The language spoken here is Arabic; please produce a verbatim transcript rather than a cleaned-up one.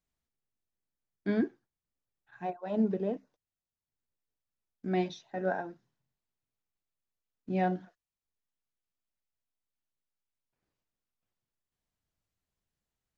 امم حيوان بلاد. ماشي، حلو قوي. يلا.